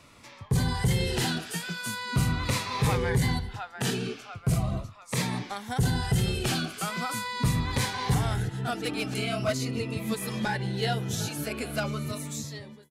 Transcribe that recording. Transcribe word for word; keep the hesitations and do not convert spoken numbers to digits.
Hover, hover, hover, hover. Uh-huh, uh-huh. Uh, I'm thinking, damn, why she leave me for somebody else? She said, cause I was on some shit.